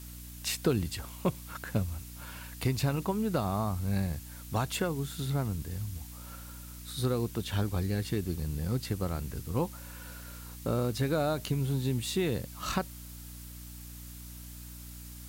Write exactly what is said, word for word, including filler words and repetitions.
치떨리죠. 그야말로. 괜찮을 겁니다. 네. 마취하고 수술하는데요. 뭐. 수술하고 또 잘 관리하셔야 되겠네요. 재발 안 되도록. 어, 제가 김순심 씨 핫